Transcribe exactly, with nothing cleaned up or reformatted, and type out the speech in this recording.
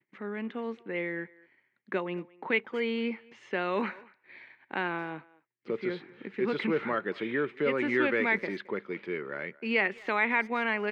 for rentals. They're going quickly, so uh, so it's, a, if you're it's a swift for, market. So you're filling your vacancies market. quickly too, right? Yes. So I had one I